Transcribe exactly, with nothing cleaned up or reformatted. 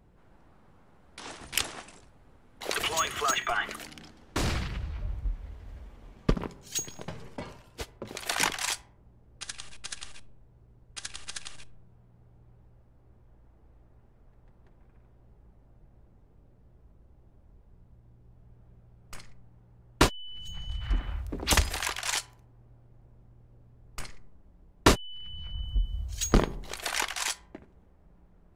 Deploying flashbang.